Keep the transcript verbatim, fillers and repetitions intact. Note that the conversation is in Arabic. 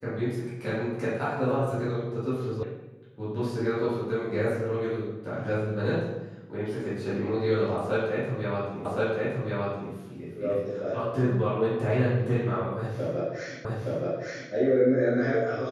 كان بيمسك، كان كانت احلى لحظه كده وانت طفل صغير، وتبص كده تقف قدام الجهاز الراجل بتاع غزل بنات، ويمسك الشاليمو دي ولا العصايه بتاعتها ويقعد يلف العصايه بتاعتها ويقعد يلف يلف يلف، يقعد تكبر وانت عينك بتلمع بقى. ايوه، انا انا هاخد